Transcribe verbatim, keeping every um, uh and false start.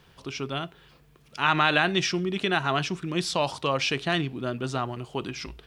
شدن عملا نشون میده که نه همشون فیلم‌های ساختار شکنی بودن به زمان خودشون.